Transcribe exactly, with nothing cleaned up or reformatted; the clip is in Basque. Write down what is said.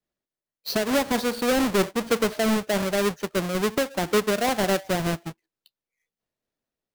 Saria jaso zuen gorputzeko zainetan erabiltzeko moduko kateterra garatzeagatik.